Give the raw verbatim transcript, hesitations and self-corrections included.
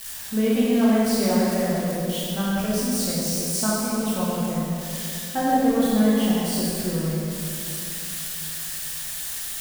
Maybe in Valencia I felt that there was an unpleasant sense that something was wrong with him, and that there was no chance of curing.